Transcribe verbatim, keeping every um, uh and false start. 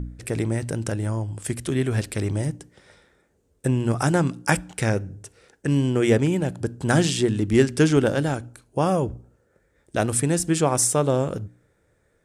الكلمات أنت اليوم فيك تقولي له هالكلمات، إنه أنا مأكد إنه يمينك بتنجي اللي بيلتجوا لإلك. واو. لأنه في ناس بيجوا على الصلاة